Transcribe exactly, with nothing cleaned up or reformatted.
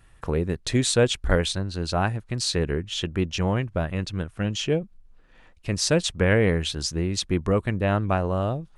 that two such persons as I have considered should be joined by intimate friendship? Can such barriers as these be broken down by love?